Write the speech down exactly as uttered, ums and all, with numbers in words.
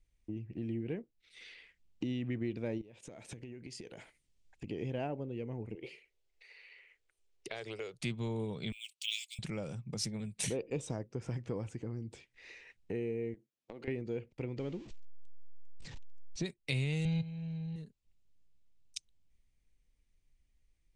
y, y libre y vivir de ahí hasta, hasta que yo quisiera. Hasta que dijera, ah, bueno, ya me aburrí. Ah, claro, tipo inmortalidad controlada, básicamente. Eh, exacto, exacto, básicamente. Eh, ok, entonces, pregúntame tú. Sí, eh,